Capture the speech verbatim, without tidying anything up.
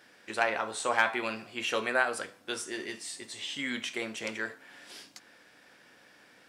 Because I, I was so happy when he showed me that. I was like, this it's it's a huge game changer.